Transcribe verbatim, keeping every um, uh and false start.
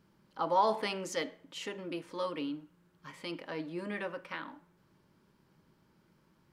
Of all things that shouldn't be floating, I think a unit of account